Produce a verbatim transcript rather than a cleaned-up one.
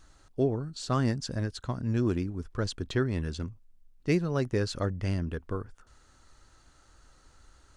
or science and its continuity with Presbyterianism, data like this are damned at birth.